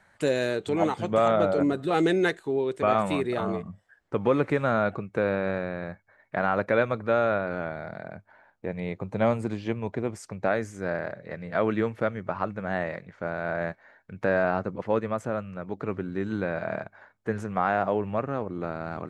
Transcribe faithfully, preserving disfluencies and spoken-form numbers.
تقول له انا هحط حبه تقوم بقى مدلوقه منك وتبقى كتير فاهمك يعني. اه. طب بقول لك إيه، انا كنت آه، يعني على كلامك ده آه، يعني كنت ناوي انزل الجيم وكده، بس كنت عايز آه، يعني اول يوم فاهم يبقى حد معايا يعني. فانت هتبقى فاضي مثلا بكره بالليل آه، تنزل معايا اول مره ولا ولا